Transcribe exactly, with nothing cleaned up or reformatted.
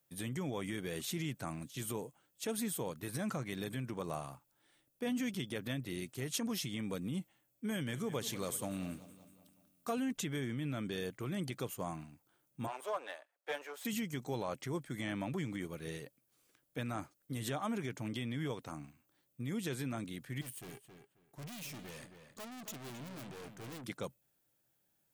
전중워 유배 시리당 지조 접시소 대전하게 레든 두발라 벤주기 갭된디 개침부식 인번이 매매그 바식라송 칼룬 티베 유민남베 돌랭 기급수왕 망조네 벤주 시주기 골라 티오표겐 망부 연구요바레 베나 니자 아메리카 통계 뉴욕당 뉴저지 난기 퓨리스 구디슈베 칼룬 티베 유민남베 돌랭 기급